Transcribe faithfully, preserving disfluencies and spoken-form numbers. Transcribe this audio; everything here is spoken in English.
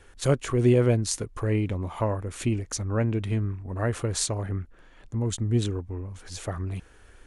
Such were the events that preyed on the heart of Felix and rendered him, when I first saw him, the most miserable of his family.